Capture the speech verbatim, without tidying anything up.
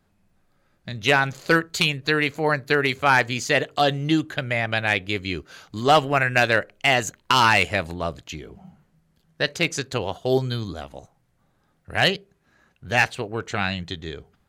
In John thirteen, thirty-four and thirty-five, he said, a new commandment I give you. Love one another as I have loved you. That takes it to a whole new level, right? That's what we're trying to do.